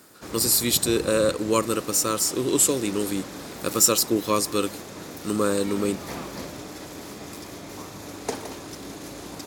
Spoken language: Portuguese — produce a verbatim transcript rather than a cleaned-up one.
Não sei se viste uh, o Warner a passar-se, eu, eu só li, não vi, a passar-se com o Rosberg numa... numa